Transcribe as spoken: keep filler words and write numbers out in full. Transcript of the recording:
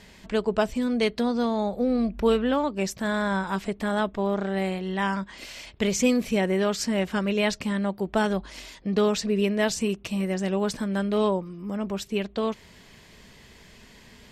Preocupación de todo un pueblo que está afectada por eh, la presencia de dos eh, familias que han ocupado dos viviendas y que desde luego están dando, bueno, pues ciertos